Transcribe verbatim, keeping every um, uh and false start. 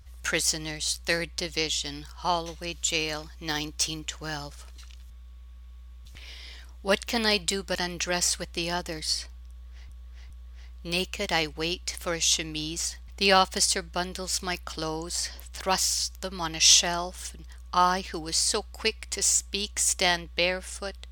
Prisoners, third Division, Holloway Jail, nineteen twelve. What can I do but undress with the others? Naked I wait for a chemise. The officer bundles my clothes, thrusts them on a shelf, and I, who was so quick to speak, stand barefoot,